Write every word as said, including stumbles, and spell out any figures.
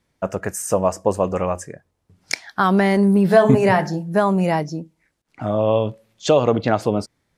na to, keď som vás pozval do relácie. Amen, my veľmi radi, veľmi radi. Čo robíte na Slovensku?